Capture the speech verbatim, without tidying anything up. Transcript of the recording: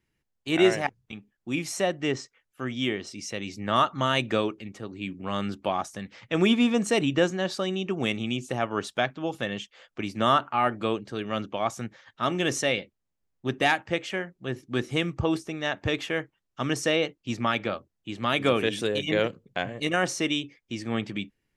It All is right. happening. We've said this for years. He said he's not my GOAT until he runs Boston. And we've even said he doesn't necessarily need to win. He needs to have a respectable finish, but he's not our GOAT until he runs Boston. I'm going to say it. With that picture, with, with him posting that picture, I'm going to say it. He's my GOAT. He's my GOAT. Officially he's a in, GOAT. Right. In our city, he's going to be